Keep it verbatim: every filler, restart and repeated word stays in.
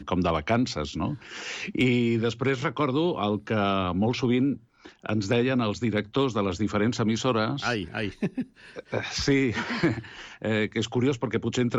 com de vacances, no? I després recordo el que molt sovint ens deien els directors de les diferents emissores... Ai, ai. Sí, eh, que és curiós perquè potser entre